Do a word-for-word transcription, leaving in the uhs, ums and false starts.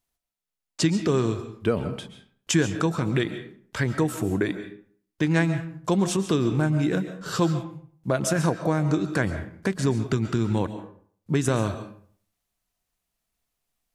Chính từ don't chuyển câu khẳng định thành câu phủ định. Tiếng Anh có một số từ mang nghĩa không. Bạn sẽ học qua ngữ cảnh cách dùng từng từ một. Bây giờ,